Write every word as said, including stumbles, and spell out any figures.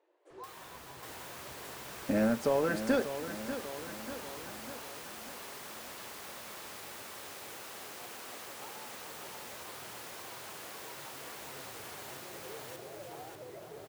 And that's all there's to it.